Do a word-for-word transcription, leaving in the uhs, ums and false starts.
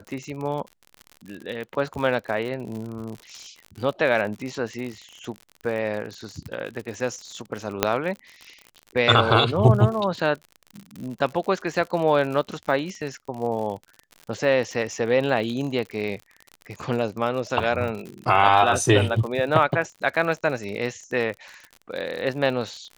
baratísimo. Eh, puedes comer en la calle. mm, No te garantizo así súper, sus- eh, de que seas súper saludable, pero Ajá. no, no, no, o sea, mm, tampoco es que sea como en otros países, como, no sé, se, se ve en la India que, que con las manos Ajá. agarran, Ah, aplastan sí. la comida. No, acá, es- acá no es tan así, es, eh, eh, es menos,